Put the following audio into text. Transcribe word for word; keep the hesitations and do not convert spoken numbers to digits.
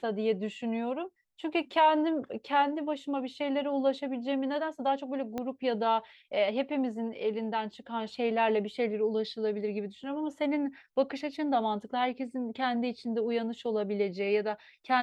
da diye düşünüyorum. Çünkü kendim kendi başıma bir şeylere ulaşabileceğimi nedense daha çok böyle grup ya da e, hepimizin elinden çıkan şeylerle bir şeylere ulaşılabilir gibi düşünüyorum ama senin bakış açın da mantıklı. Herkesin kendi içinde uyanış olabileceği ya da kendi